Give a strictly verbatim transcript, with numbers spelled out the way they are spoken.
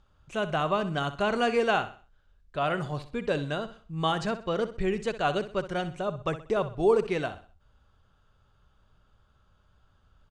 चा दावा नाकारला गेला कारण हॉस्पिटलनं माझ्या परतफेडीच्या कागदपत्रांचा बट्ट्याबोळ केला.